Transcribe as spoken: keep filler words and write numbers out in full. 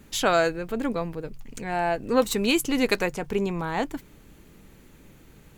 Хорошо, по-другому буду. В общем, есть люди, которые тебя принимают,